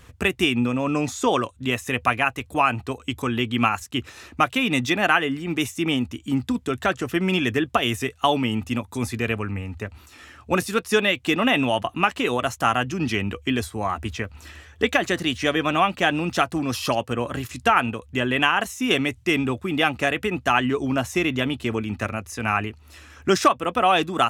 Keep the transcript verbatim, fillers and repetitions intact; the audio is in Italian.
pretendono non solo di essere pagate quanto i colleghi maschi, ma che in generale gli investimenti in tutto il calcio femminile del paese aumentino considerevolmente. Una situazione che non è nuova, ma che ora sta raggiungendo il suo apice. Le calciatrici avevano anche annunciato uno sciopero, rifiutando di allenarsi e mettendo quindi anche a repentaglio una serie di amichevoli internazionali. Lo sciopero però è durato